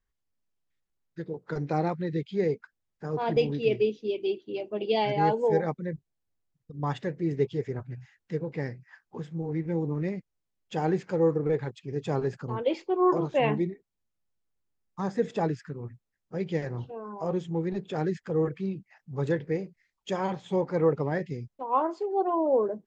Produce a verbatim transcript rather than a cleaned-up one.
देखो कंतारा आपने देखी है, एक साउथ हाँ की मूवी देखिए थी। देखिए देखिए, बढ़िया है अरे यार वो। फिर अपने मास्टरपीस देखिए फिर आपने। देखो क्या है, उस मूवी में उन्होंने चालीस करोड़ रुपए खर्च किए थे, चालीस करोड़। चालीस करोड़ और उस रुपए मूवी ने, हाँ सिर्फ चालीस करोड़, वही कह रहा हूँ। अच्छा। और उस मूवी ने चालीस करोड़ की बजट पे चार सौ करोड़ कमाए थे। चार सौ करोड़